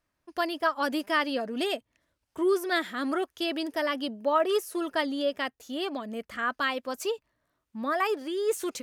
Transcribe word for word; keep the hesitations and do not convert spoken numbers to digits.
कम्पनीका अधिकारीहरूले क्रुजमा हाम्रो केबिनका लागि बढी शुल्क लिएका थिए भन्ने थाहा पाएपछि मलाई रिस उठ्यो।